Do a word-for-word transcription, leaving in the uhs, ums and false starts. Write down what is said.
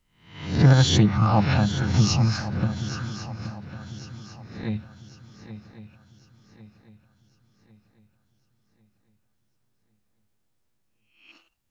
这个水很好看，很清楚的。对。